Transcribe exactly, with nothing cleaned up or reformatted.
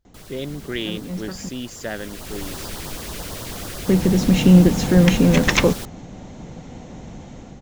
Bin green with C seven, please. Wait for this machine that's for a machine that's close.